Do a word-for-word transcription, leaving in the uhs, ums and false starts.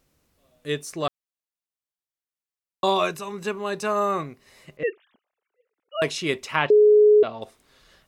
It's like, oh, it's on the tip of my tongue. It's like she attached herself